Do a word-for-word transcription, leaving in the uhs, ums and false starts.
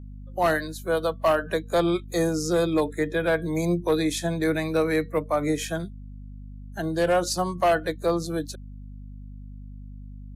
points where the particle is located at mean position during the wave propagation, and there are some particles which